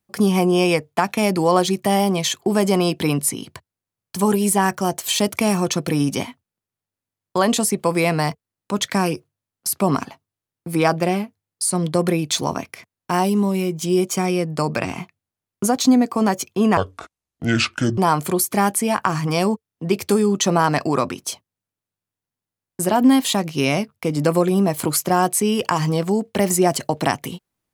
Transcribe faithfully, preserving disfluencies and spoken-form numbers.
knihe nie je také dôležité než uvedený princíp. Tvorí základ všetkého, čo príde. Len čo si povieme, počkaj, spomaľ. V jadre som dobrý človek. Aj moje dieťa je dobré. Začneme konať inak, než keď nám frustrácia a hnev diktujú, čo máme urobiť. Zradné však je, keď dovolíme frustrácii a hnevu prevziať opraty.